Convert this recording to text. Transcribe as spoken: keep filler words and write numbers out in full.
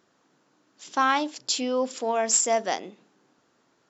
five two four seven